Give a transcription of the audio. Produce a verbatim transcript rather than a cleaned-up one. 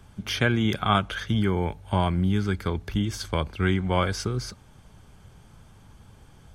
Celli a trio or musical piece for three voices